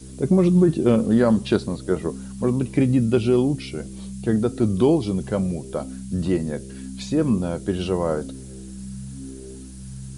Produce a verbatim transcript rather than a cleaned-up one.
Так может быть, я вам честно скажу, может быть, кредит даже лучше, когда ты должен кому-то денег. Всем переживают